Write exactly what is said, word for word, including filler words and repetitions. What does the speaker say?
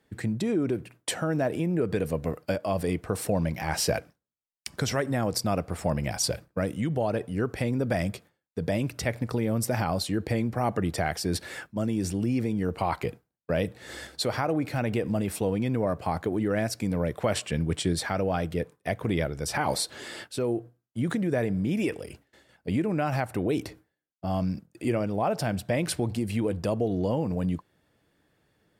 you can do to turn that into a bit of a, of a performing asset. Because right now it's not a performing asset, right? You bought it, you're paying the bank. The bank technically owns the house. You're paying property taxes. Money is leaving your pocket, right? So how do we kind of get money flowing into our pocket? Well, you're asking the right question, which is how do I get equity out of this house? So you can do that immediately. You do not have to wait. Um, you know, and a lot of times banks will give you a double loan when you